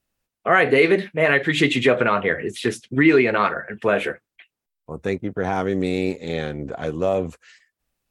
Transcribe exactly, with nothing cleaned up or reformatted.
All right, David, man, I appreciate you jumping on here. It's just really an honor and pleasure. Well, thank you for having me. And I love